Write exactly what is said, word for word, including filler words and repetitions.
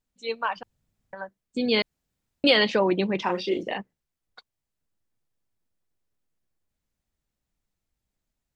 已经马上了。今年今年的时候，我一定会尝试一下。